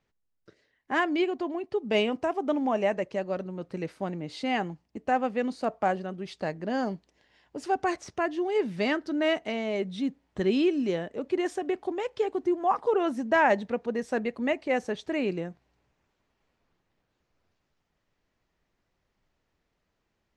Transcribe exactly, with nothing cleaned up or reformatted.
Ah, amiga, eu tô muito bem. Eu tava dando uma olhada aqui agora no meu telefone mexendo e tava vendo sua página do Instagram. Você vai participar de um evento, né, é, de trilha. Eu queria saber como é que é, que eu tenho maior curiosidade para poder saber como é que é essas trilhas.